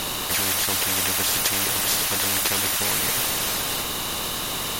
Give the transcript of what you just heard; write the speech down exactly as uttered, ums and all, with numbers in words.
doing something at the University of Southern California.